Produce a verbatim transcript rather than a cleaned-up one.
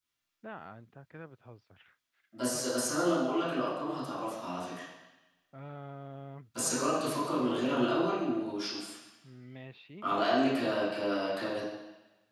لا انت كده بتهزر. بس طب بس انا لما اقول لك الارقام هتعرفها على فكرة. آه بس جرب تفكر من غيرها الاول وشوف. ماشي. على الاقل ك ك كانت